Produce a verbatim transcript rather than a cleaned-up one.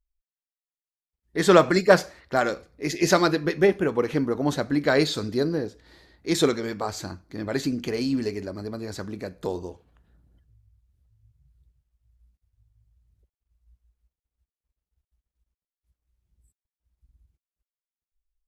Eso lo aplicas, claro, es- esa mate- ve- ¿ves? Pero por ejemplo, ¿cómo se aplica eso, entiendes? Eso es lo que me pasa, que me parece increíble que la matemática se aplica a todo.